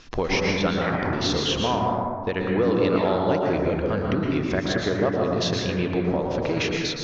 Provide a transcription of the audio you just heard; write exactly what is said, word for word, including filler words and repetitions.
Portions unhappily so small that it will in all likelihood undo the effects of your loveliness and amiable qualifications.